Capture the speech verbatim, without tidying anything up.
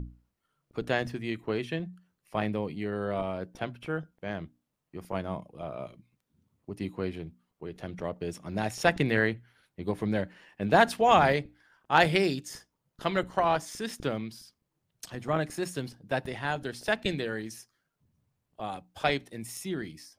Put that into the equation. Find out your uh, temperature. Bam. You'll find out uh, with the equation what your temp drop is. On that secondary, you go from there. And that's why I hate coming across systems, hydronic systems, that they have their secondaries uh, piped in series.